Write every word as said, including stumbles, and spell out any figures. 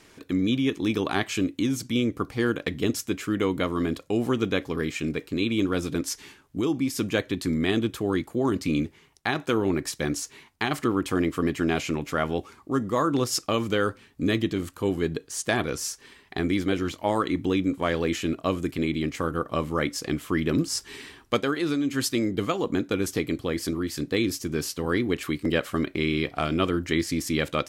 Immediate legal action is being prepared against the Trudeau government over the declaration that Canadian residents will be subjected to mandatory quarantine at their own expense after returning from international travel, regardless of their negative COVID status. And these measures are a blatant violation of the Canadian Charter of Rights and Freedoms. But there is an interesting development that has taken place in recent days to this story, which we can get from a another J C C F dot